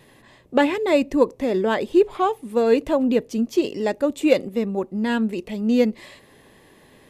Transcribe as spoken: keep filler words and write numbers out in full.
Bài hát này thuộc thể loại hip hop với thông điệp chính trị là câu chuyện về một nam vị thành niên